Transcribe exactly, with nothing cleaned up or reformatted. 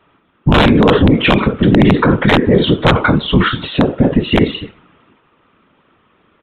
Мы должны четко определить конкретный результат к концу шестьдесят пятой сессии.